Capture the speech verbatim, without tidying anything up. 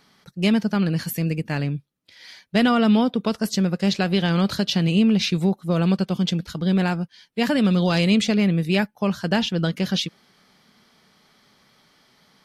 תרגמת אותם לנכסים דיגיטליים. בין העולמות הוא פודקאסט שמבקש להביא רעיונות חדשניים לשיווק ועולמות התוכן שמתחברים אליו, ויחד עם המרואיינים שלי אני מביאה קול חדש ודרכי חשיבה.